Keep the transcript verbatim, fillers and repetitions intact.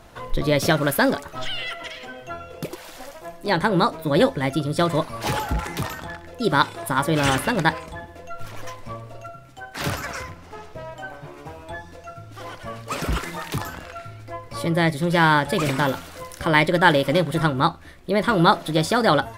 直接消除了三个，让唐古猫左右来进行消除，一把砸碎了三个蛋。现在只剩下这边的蛋了，看来这个蛋里肯定不是汤姆猫，因为汤姆猫直接消掉了。